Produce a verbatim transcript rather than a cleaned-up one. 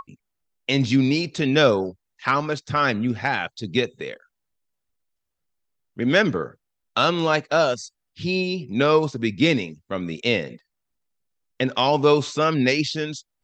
and you need to know how much time you have to get there. Remember, unlike us, he knows the beginning from the end. And although some nations